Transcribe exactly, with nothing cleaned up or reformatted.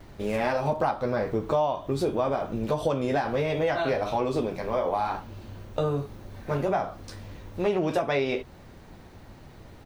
เงี้ยแล้วพอปรับกันใหม่ปุ๊บก็รู้สึกว่าแบบก็คนนี้แหละไม่ไม่อยากเปลี่ยนแล้วเขารู้สึกเหมือนกันว่าแบบว่าเออมันก็แบบไม่รู้จะไป